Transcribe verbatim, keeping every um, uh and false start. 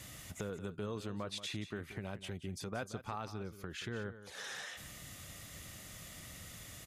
the, the bills are much cheaper if you're not drinking. So that's a positive for sure.